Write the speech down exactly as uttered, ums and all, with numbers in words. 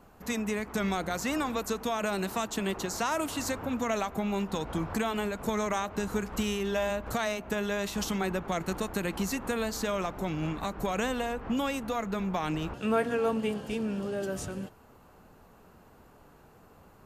în direct în magazin, învățătoarea ne face necesarul și se cumpără la Common totul. Creioanele colorate, hârtiile, caietele și așa mai departe. Toate rechizitele se iau la Common. Acuarele, noi doar dăm banii. Noi le luăm din timp, nu le lăsăm.